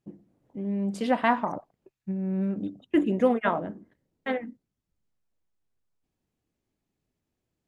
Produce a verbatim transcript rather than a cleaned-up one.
嗯，其实还好，嗯，是挺重要的。但是